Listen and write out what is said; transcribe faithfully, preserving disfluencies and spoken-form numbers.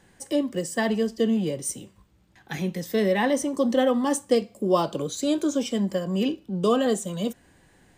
empresarios de New Jersey. Agentes federales encontraron más de cuatrocientos ochenta mil dólares en efectivo